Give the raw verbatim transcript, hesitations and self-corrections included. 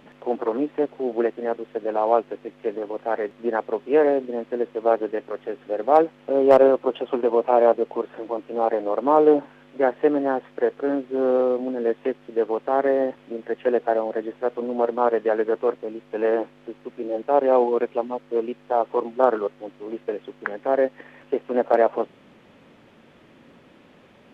compromise cu buletine aduse de la o altă secție de votare din apropiere, bineînțeles pe bază de proces verbal, iar procesul de votare a decurs în continuare normal. De asemenea, spre prânz, unele secții de votare, dintre cele care au înregistrat un număr mare de alegători pe listele suplimentare, au reclamat lipsa formularelor pentru listele suplimentare, chestiune care a fost